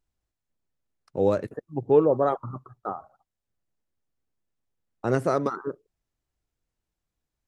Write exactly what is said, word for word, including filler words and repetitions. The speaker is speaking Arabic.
هو الفيلم كله عباره عن محطه ساعه. انا سأ...